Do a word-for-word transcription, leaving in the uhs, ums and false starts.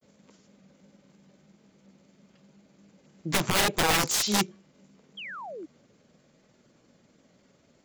Давай помолчи.